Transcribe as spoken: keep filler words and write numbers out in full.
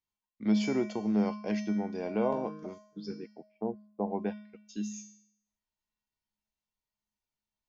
Monsieur Letourneur, ai-je demandé alors, vous avez confiance dans Robert Kurtis?